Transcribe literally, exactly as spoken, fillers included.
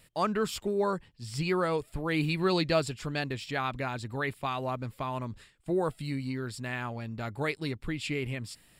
underscore zero three. He really does a tremendous job, guys. A great follow. I've been following him for a few years now, and uh, greatly appreciate him